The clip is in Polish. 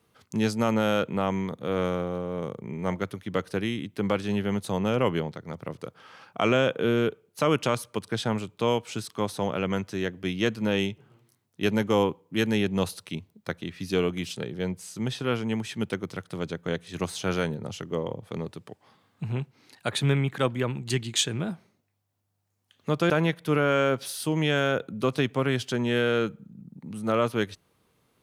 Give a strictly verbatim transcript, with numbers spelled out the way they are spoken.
nieznane nam, e, nam gatunki bakterii i tym bardziej nie wiemy, co one robią tak naprawdę. Ale e, cały czas podkreślam, że to wszystko są elementy jakby jednej, jednego, jednej jednostki takiej fizjologicznej, więc myślę, że nie musimy tego traktować jako jakieś rozszerzenie naszego fenotypu. Mhm. A krzymy mikrobiom, gdzie gikrzymy? No to pytanie, które w sumie do tej pory jeszcze nie znalazło jakiejś